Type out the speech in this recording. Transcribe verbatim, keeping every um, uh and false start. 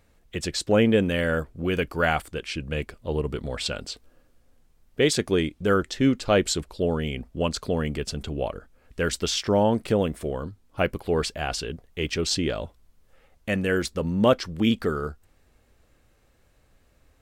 It's explained in there with a graph that should make a little bit more sense. Basically, there are two types of chlorine once chlorine gets into water. There's the strong killing form, hypochlorous acid, H O C l, and there's the much weaker